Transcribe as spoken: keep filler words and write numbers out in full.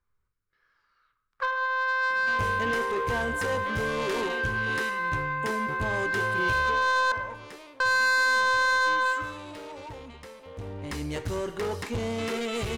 E le tue calze blu, un po' di trucco, e mi accorgo che